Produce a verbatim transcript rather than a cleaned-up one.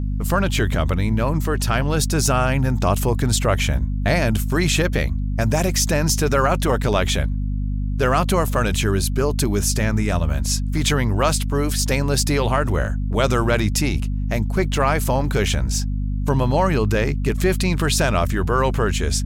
a furniture company known for timeless design and thoughtful construction, and free shipping, and that extends to their outdoor collection. Their outdoor furniture is built to withstand the elements, featuring rust-proof stainless steel hardware, weather-ready teak, and quick-dry foam cushions. For Memorial Day, get fifteen percent off your Burrow purchase